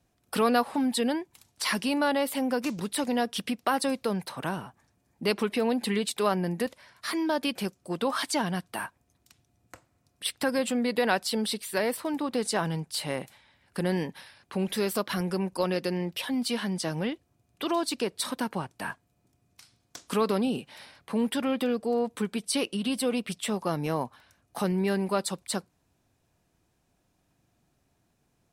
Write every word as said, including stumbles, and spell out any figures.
그러나 홈즈는 자기만의 생각이 무척이나 깊이 빠져있던 터라 내 불평은 들리지도 않는 듯 한마디 대꾸도 하지 않았다. 식탁에 준비된 아침 식사에 손도 대지 않은 채 그는 봉투에서 방금 꺼내든 편지 한 장을 뚫어지게 쳐다보았다. 그러더니 봉투를 들고 불빛에 이리저리 비춰가며 겉면과 접착